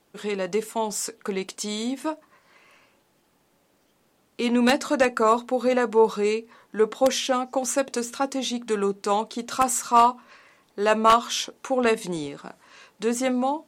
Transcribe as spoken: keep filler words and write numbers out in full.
la défense collective et nous mettre d'accord pour élaborer le prochain concept stratégique de l'OTAN qui tracera la marche pour l'avenir. Deuxièmement,